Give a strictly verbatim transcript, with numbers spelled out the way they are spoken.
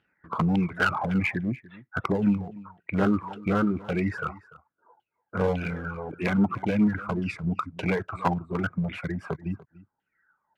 القانون بتاع الهوامش دي، هتلاقي إنه لا ال لا الفريسة آآ يعني ممكن تلاقي إن الفريسة ممكن تلاقي تصوُّر بيقول لك إن الفريسة دي